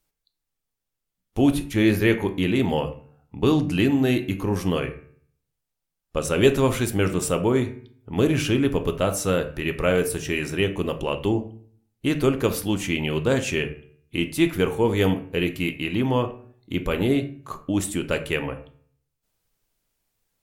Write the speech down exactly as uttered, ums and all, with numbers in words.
Путь через реку Илимо был длинный и кружной. Посоветовавшись между собой, мы решили попытаться переправиться через реку на плоту и только в случае неудачи идти к верховьям реки Илимо и по ней к устью Такемы.